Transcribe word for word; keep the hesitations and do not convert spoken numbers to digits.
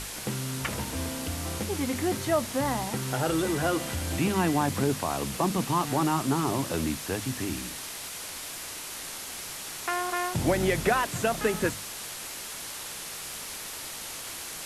You did a good job there. I had a little help. D I Y Profile Bumper Part one out now, only thirty p. When you got something to...